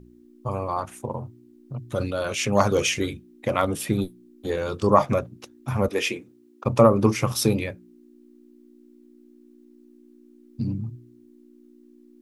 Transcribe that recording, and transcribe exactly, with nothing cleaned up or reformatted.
اه عارفه. كان ألفين وواحد وعشرين كان عامل فيه دور احمد احمد لاشين. كان طالع بدور شخصين يعني. مم.